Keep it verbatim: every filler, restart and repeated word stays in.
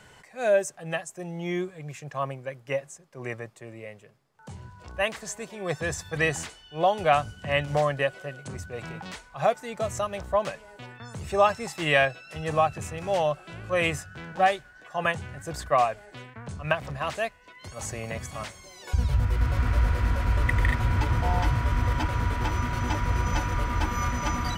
occurs, and that's the new ignition timing that gets delivered to the engine. Thanks for sticking with us for this longer and more in-depth, technically speaking. I hope that you got something from it. If you like this video and you'd like to see more, please rate, comment and subscribe. I'm Matt from Haltech, and I'll see you next time.